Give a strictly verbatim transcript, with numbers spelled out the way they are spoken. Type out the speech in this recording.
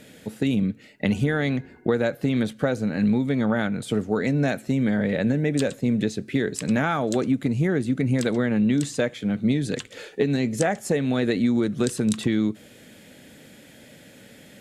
theme and hearing where that theme is present and moving around and sort of we're in that theme area, and then maybe that theme disappears. And now what you can hear is you can hear that we're in a new section of music in the exact same way that you would listen to